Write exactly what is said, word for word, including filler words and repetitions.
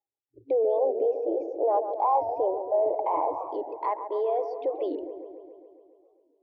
Doing this is not as simple as it appears to be.